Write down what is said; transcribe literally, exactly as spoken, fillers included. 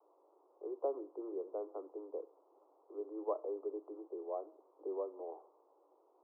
Every time we think we have done something that's really what everybody thinks they want, they want more.